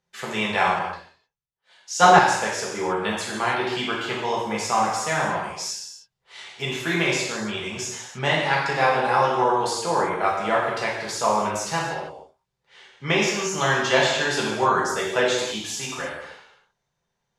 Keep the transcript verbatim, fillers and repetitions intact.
from the endowment. Some aspects of the ordinance reminded Heber Kimball of Masonic ceremonies. In Freemasonry meetings, men acted out an allegorical story about the architect of Solomon's temple. Masons learned gestures and words they pledged to keep secret.